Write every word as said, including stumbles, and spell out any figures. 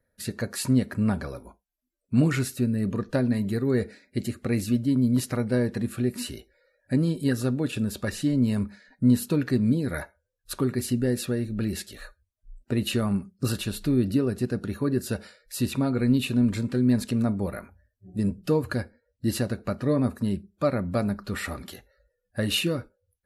все как снег на голову. Мужественные и брутальные герои этих произведений не страдают рефлексией. Они и озабочены спасением не столько мира, сколько себя и своих близких. Причем зачастую делать это приходится с весьма ограниченным джентльменским набором. Винтовка, десяток патронов к ней, пара банок тушенки. А еще